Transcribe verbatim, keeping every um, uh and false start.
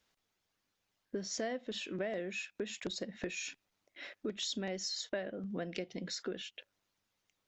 The selfish Welsh wish to say fish, which smells swell when getting squished.